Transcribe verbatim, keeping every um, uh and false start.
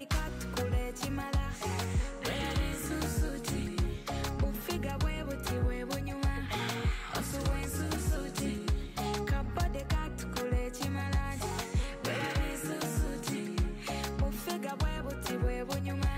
Kule chimala Where susuti Bufiga webuti webunyuma Osuwe susuti Kabode kat kule chimala Where susuti Bufiga webuti webunyuma